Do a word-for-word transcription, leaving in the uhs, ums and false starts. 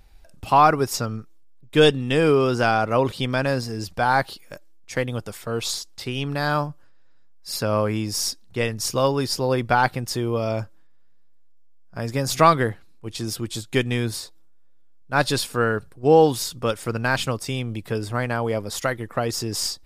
pod with some good news. Uh, Raul Jimenez is back training with the first team now. So he's getting slowly, slowly back into uh, he's getting stronger, which is which is good news. Not just for Wolves, but for the national team, because right now we have a striker crisis.